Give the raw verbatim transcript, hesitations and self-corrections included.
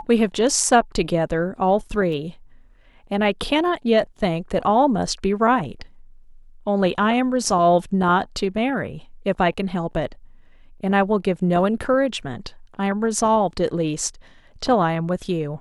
We have just supped together, all three, and I cannot yet think that all must be right. Only I am resolved not to marry, if I can help it, and I will give no encouragement, I am resolved at least, till I am with you.